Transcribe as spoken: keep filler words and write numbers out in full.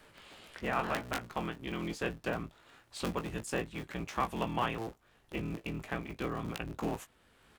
Yeah, I like that comment. You know, when you said um, somebody had said you can travel a mile in, in County Durham and go